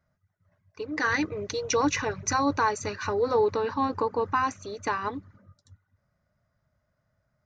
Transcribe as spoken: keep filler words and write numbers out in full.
點解唔見左長洲大石口路對開嗰個巴士站